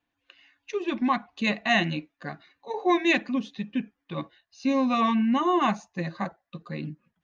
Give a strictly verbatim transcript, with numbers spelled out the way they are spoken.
Tšusõp makkea äänikkä: Koho meed lusti tutto, silla on naaste hattukain.